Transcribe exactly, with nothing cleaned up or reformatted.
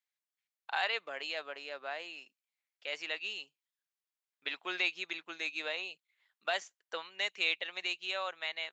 अरे बढ़िया बढ़िया भाई। कैसी लगी? बिल्कुल देखी, बिल्कुल देखी भाई। बस तुमने थिएटर में देखी है और मैंने